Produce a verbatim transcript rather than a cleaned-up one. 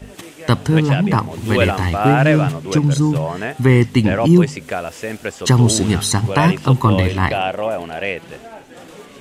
Tập thơ lắng đọng về đề tài quê hương, trung du, về tình yêu. Trong sự nghiệp sáng tác, ông còn để lại